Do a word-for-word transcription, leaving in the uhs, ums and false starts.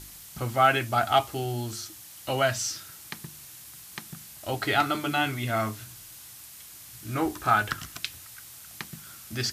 provided by Apple's O S. Okay, at number nine we have Notepad. This